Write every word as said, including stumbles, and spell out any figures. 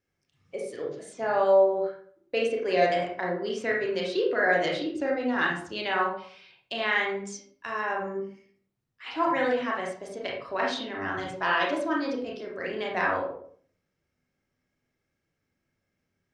It's so basically, are the are we serving the sheep or are the sheep serving us, you know? And, um, I don't really have a specific question around this, but I just wanted to pick your brain about